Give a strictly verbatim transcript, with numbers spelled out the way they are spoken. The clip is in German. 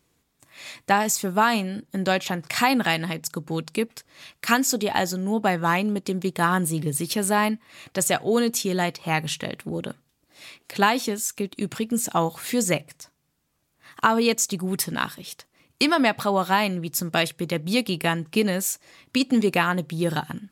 Da es für Wein in Deutschland kein Reinheitsgebot gibt, kannst du dir also nur bei Wein mit dem Vegan-Siegel sicher sein, dass er ohne Tierleid hergestellt wurde. Gleiches gilt übrigens auch für Sekt. Aber jetzt die gute Nachricht. Immer mehr Brauereien, wie zum Beispiel der Biergigant Guinness, bieten vegane Biere an.